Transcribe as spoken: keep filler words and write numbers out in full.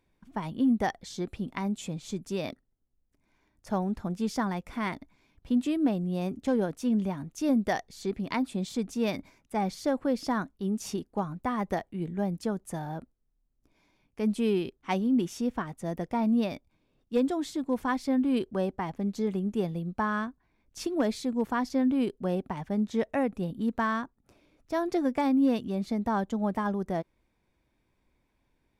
反映的食品安全事件。从统计上来看，平均每年就有近两件的食品安全事件在社会上引起广大的舆论究责。根据海因里希法则的概念，严重事故发生率为 百分之零点零八， 轻微事故发生率为 百分之二点一八。 将这个概念延伸到中国大陆的